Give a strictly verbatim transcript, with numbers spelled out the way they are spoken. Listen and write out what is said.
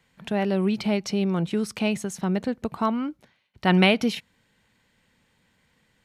aktuelle Retail-Themen und Use Cases vermittelt bekommen, dann melde dich